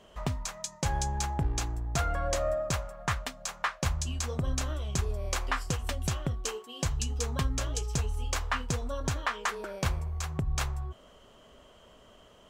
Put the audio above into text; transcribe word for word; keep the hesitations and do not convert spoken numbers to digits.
You blow my mind. Yeah. Through space and time, baby. You blow my mind. It's crazy. You blow my mind. Yeah.